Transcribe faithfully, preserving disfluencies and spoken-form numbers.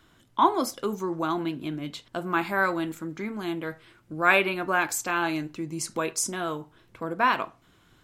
almost overwhelming image of my heroine from Dreamlander riding a black stallion through this white snow toward a battle.